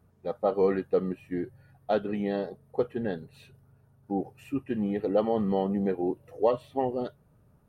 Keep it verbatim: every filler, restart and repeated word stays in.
La parole est à Monsieur Adrien Quatennens, pour soutenir l'amendement numéro trois cent vingt.